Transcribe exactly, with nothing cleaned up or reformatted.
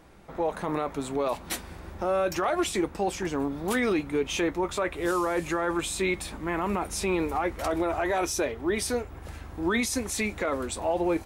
well coming up as well. Uh, driver's seat upholstery is in really good shape. Looks like air ride driver's seat. Man, I'm not seeing. I I, I gotta say, recent recent seat covers all the way